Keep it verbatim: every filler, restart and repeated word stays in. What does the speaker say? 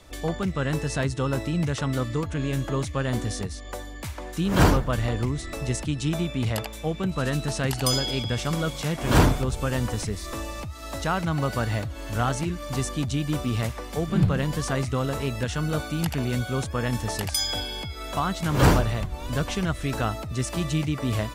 Open पैरेंथेसाइज dollar तीन दशमलव दो ट्रिलियन क्लोज पैरेंथेसिस। तीन नंबर पर है रूस, जिसकी जीडीपी है ओपन पैरेंथेसाइज डॉलर एक दशमलव छह ट्रिलियन क्लोज पैरेंथेसिस। चार नंबर पर है ब्राजील, जिसकी जीडीपी है ओपन पैरेंथेसाइज डॉलर एक दशमलव तीन ट्रिलियन क्लोज पैरेंथेसिस। पाँच नंबर पर है दक्षिण अफ्रीका, जिसकी जीडीपी है